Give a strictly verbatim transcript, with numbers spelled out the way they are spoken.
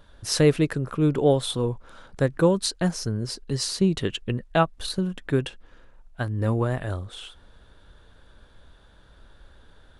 Safely conclude also that God's essence is seated in absolute good and nowhere else.